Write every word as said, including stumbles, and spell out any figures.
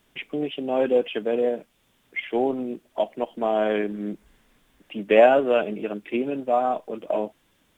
ursprüngliche Neue Deutsche Welle schon auch nochmal diverser in ihren Themen war und auch